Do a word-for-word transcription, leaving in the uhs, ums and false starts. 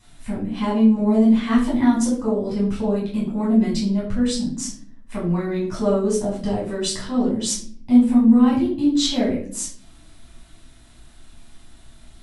from having more than half an ounce of gold employed in ornamenting their persons, from wearing clothes of diverse colors, and from riding in chariots.